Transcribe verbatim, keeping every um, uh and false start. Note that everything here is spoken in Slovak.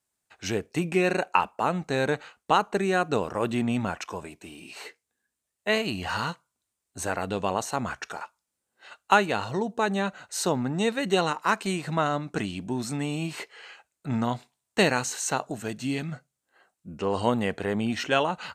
že tiger a panter patria do rodiny mačkovitých. Ejha, zaradovala sa mačka. A ja, hlupaňa, som nevedela, akých mám príbuzných. No, teraz sa uvediem. Dlho nepremýšľala